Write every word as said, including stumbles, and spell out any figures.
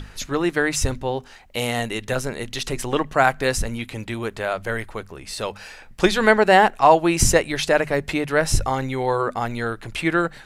It's really very simple, and it doesn't. It just takes a little practice, and you can do it uh, very quickly. So please remember that. Always set your static I P address on your on your computer